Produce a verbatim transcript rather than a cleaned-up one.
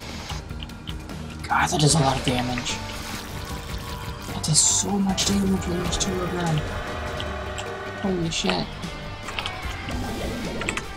God, that does a lot of damage. That does so much damage when there's two of them. Holy shit.